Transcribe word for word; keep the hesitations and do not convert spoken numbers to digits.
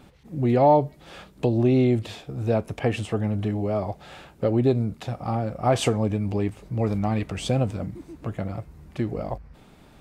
we all believed that the patients were going to do well, but we didn't, I, I certainly didn't believe more than ninety percent of them were going to do well.